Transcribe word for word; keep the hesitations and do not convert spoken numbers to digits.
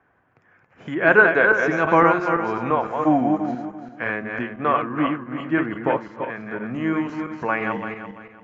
He added that Singaporeans were not fools and did not read media reports and the news blindly.